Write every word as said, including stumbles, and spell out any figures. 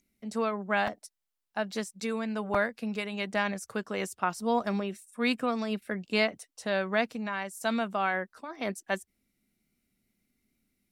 into a rut of just doing the work and getting it done as quickly as possible. And we frequently forget to recognize some of our clients as